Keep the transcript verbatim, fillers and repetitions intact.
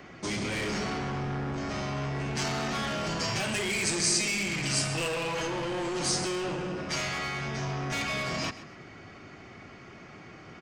we play, and the easy seas flow still.